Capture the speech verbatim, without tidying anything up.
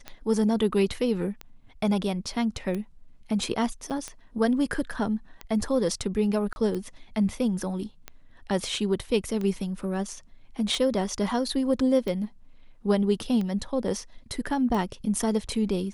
was another great favor, and again thanked her, and she asked us when we could come, and told us to bring our clothes and things only, as she would fix everything for us, and showed us the house we would live in, when we came, and told us to come back inside of two days.